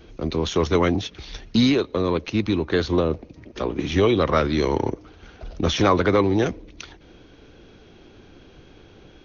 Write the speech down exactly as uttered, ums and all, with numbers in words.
en relació als deu anys, i l'equip i el que és la televisió i la ràdio nacional de Catalunya